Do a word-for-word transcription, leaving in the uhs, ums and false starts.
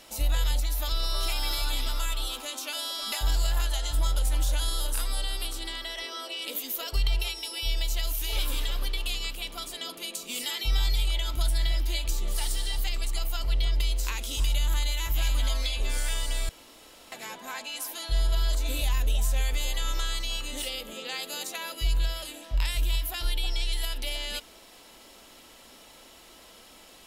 Sit by my shit's phone. Came in the game, I'm already in control. Don't fuck with hoes, I just want but some shows. I'm on a mission, I know they won't get it. If you fuck with the gang, then we aim at your fit. If you not with the gang, I can't post no pictures. You not even my nigga, don't post no them pictures. Such as the favorites, go fuck with them bitches. I keep it a hundred, I fuck with them niggas. I got pockets full of O G. Yeah, I be serving all my niggas. They be like a shot with glory. I can't fuck with these niggas up there.